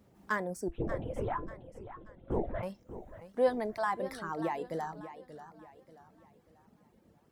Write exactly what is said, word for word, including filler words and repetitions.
อ่านหนังสืออ่านหนังสืออ่านหนังสือถูกไหมเรื่องนั้นกลายเป็นข่าวใหญ่ไปแล้ว